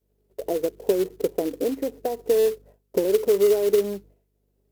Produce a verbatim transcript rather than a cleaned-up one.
as a place to send introspective, political rewriting,